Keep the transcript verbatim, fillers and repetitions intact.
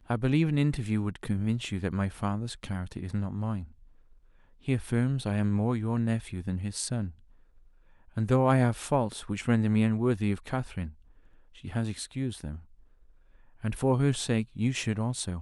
I believe an interview would convince you that my father's character is not mine. He affirms I am more your nephew than his son, and though I have faults which render me unworthy of Catherine, she has excused them, and for her sake you should also.